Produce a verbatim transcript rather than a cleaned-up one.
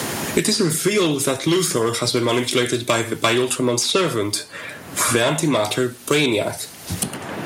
It is revealed that Luthor has been manipulated by, the, by Ultraman's servant, the antimatter Brainiac.